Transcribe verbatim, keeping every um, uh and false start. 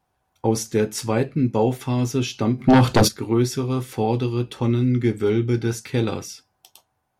Aus der zweiten Bauphase stammt noch das größere vordere Tonnengewölbe des Kellers.